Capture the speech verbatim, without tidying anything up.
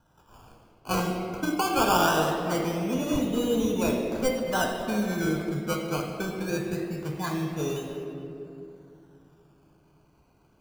Um, to summarize, maybe really, really like take that two years to just got thirty to sixty performances